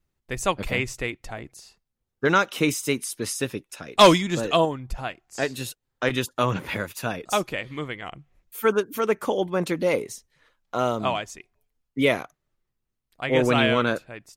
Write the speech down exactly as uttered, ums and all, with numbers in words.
They sell okay. K-State tights. They're not K-State specific tights. Oh, you just own tights. I just I just own a pair of tights. Okay, moving on. For the for the cold winter days. Um, oh, I see. Yeah. I guess I own wanna... tights